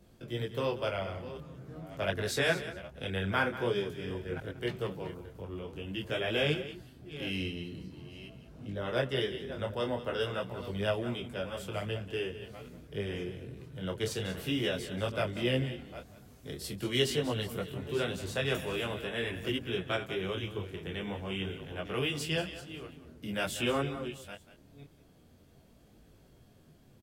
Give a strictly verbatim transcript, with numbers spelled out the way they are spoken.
Tiene todo para, para crecer en el marco de, de, del respeto por, por lo que indica la ley y, y la verdad que no podemos perder una oportunidad única, no solamente eh, en lo que es energía, sino también eh, si tuviésemos la infraestructura necesaria podríamos tener el triple de parques eólicos que tenemos hoy en, en la provincia y Nación